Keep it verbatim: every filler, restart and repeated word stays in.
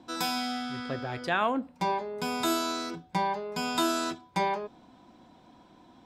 You play back down.